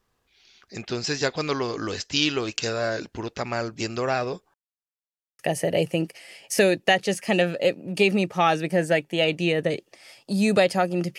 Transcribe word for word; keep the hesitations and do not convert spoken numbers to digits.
Entonces ya cuando lo, lo estilo y queda el puro tamal bien dorado. Discuss it, I think. So that just kind of, it gave me pause because like the idea that you, by talking to